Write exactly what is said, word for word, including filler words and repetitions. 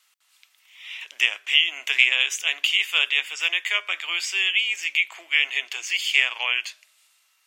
Der Pillendreher ist ein Käfer, der für seine Körpergröße riesige Kugeln hinter sich herrollt.